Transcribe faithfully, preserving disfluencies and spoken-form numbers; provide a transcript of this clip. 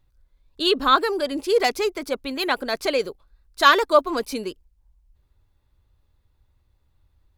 ఈ భాగం గురించి రచయిత చెప్పింది నాకు నచ్చలేదు. చాలా కోపమొచ్చింది.